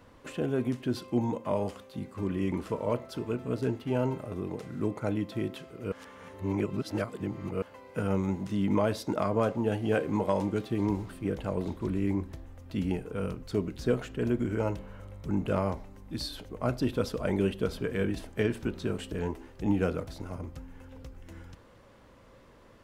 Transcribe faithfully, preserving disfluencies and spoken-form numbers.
Stelle gibt es, um auch die Kollegen vor Ort zu repräsentieren, also Lokalität. Die meisten arbeiten ja hier im Raum Göttingen, viertausend Kollegen, die zur Bezirksstelle gehören. Und da ist, hat sich das so eingerichtet, dass wir elf Bezirksstellen in Niedersachsen haben.